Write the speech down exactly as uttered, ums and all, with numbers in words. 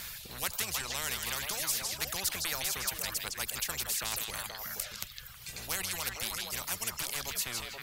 what things you're learning. You know, goals, the goals can be all sorts of things, but like in terms of software, where do you want to be? You know, I want to be able to